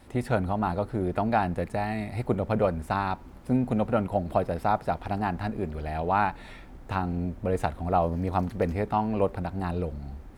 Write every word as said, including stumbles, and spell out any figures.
ที่เชิญเข้ามาก็คือต้องการจะแจ้งให้คุณนพดลทราบซึ่งคุณนพดลคงพอจะทราบจากพนักงานท่านอื่นอยู่แล้วว่าทางบริษัทของเรามีความจำเป็นที่จะต้องลดพนักงานลง